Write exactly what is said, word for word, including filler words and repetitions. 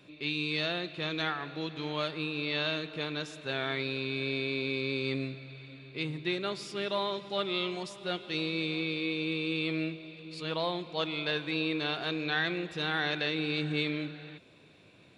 إياك نعبد وإياك نستعين اهدنا الصراط المستقيم صراط الذين أنعمت عليهم